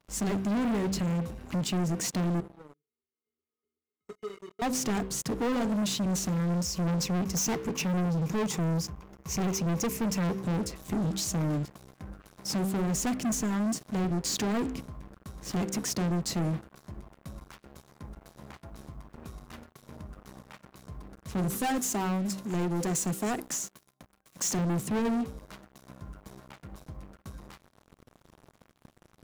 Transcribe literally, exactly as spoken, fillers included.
Select the Audio tab and choose External. Above steps to all other machine sounds, you want to route to separate channels in Pro Tools, selecting a different output for each sound. So for the second sound, labelled Strike, select External two. For the third sound, labelled S F X, External three.